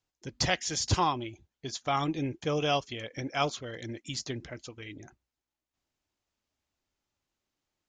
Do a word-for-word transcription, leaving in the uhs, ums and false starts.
The Texas tommy is found in Philadelphia and elsewhere in eastern Pennsylvania.